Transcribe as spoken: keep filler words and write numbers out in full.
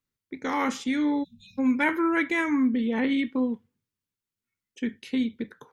because you will never again be able to keep it quiet.